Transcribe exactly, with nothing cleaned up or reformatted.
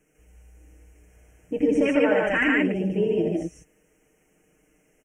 You can save a lot of time and inconvenience.